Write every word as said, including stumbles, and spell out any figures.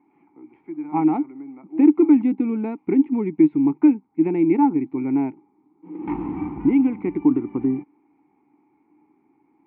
ஆனால் தெற்கு பெல்ஜியத்தில் உள்ள பிரெஞ்சு மொழி பேசும் மக்கள் இதனை நிராகரித்துள்ளனர். நீங்கள் கேட்டுக்கொண்டிருப்பது